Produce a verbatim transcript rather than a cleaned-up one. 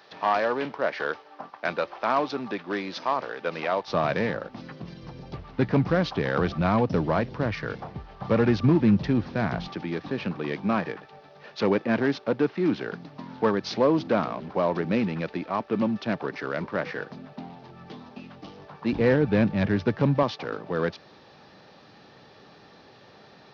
higher in pressure and a thousand degrees hotter than the outside air. The compressed air is now at the right pressure, but it is moving too fast to be efficiently ignited. So it enters a diffuser, where it slows down while remaining at the optimum temperature and pressure. The air then enters the combustor, where it's